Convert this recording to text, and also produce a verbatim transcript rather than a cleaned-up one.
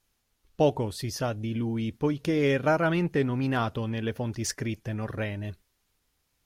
Poco si sa di lui poiché è raramente nominato nelle fonti scritte norrene.